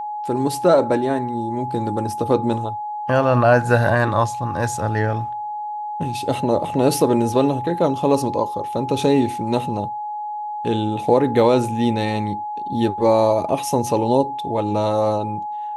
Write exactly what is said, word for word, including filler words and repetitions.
في المستقبل يعني ممكن نبقى نستفاد منها. يلا انا قاعد زهقان اصلا، اسأل يلا. ماشي، احنا احنا لسه بالنسبة لنا كده كده هنخلص متأخر، فانت شايف ان احنا الحوار الجواز لينا يعني يبقى احسن صالونات، ولا